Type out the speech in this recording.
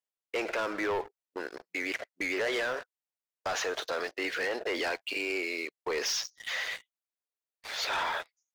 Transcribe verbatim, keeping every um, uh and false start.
En cambio, vivir, vivir allá va a ser totalmente diferente, ya que pues, o sea,